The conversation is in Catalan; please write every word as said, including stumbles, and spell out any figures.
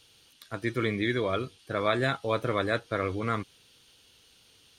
A títol individual, treballa o ha treballat per alguna empresa.